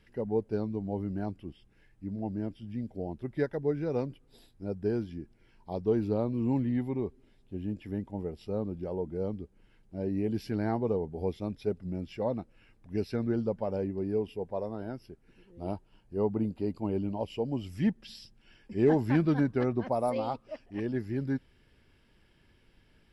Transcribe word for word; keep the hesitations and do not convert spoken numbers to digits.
acabou tendo movimentos e momentos de encontro, que acabou gerando, né, desde há dois anos, um livro que a gente vem conversando, dialogando, né, e ele se lembra, o Rossandro sempre menciona, porque sendo ele da Paraíba e eu sou paranaense, uhum. né, eu brinquei com ele, nós somos V I Ps, eu vindo do interior do Paraná e ele vindo